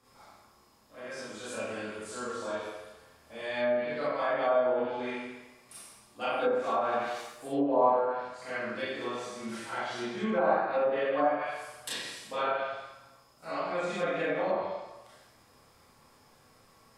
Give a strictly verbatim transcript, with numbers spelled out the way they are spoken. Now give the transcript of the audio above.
I guess it was just at the end of the service life. And picked up my guy locally, left it outside, full of water. It's kind of ridiculous to actually do that out get wet. But I don't know, let's see if I can get it going.